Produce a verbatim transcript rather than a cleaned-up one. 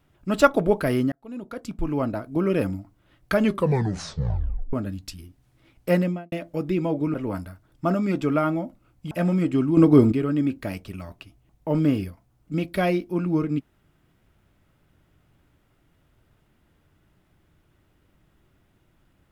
Nochako buok ahinya koneno ka tipo Luanda golo remo. Kanyo kamano fu. Luanda nitie. Ene mane odhi ma ogolo Luanda. Mano miyo jolang'o emo miyo joluo nogoyo ngero ni Mikai Kiloki. Omiyo Mikai oluor ni